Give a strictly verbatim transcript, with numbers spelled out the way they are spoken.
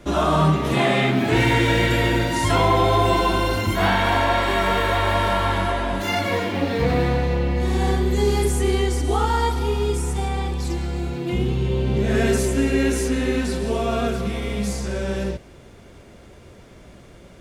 Long came this old man, and this is what he said to me. Yes, this is what he said.